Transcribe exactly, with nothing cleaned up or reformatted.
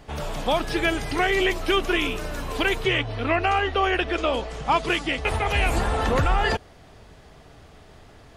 Portugal trailing two three. Free kick Ronaldo എടുക്കുന്നു. ആ free kick സമയം റൊണാൾഡോ